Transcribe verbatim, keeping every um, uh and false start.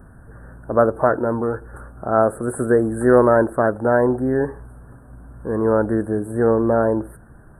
uh, by the part number. Uh, so this is a zero nine five nine gear, and then you want to do the zero nine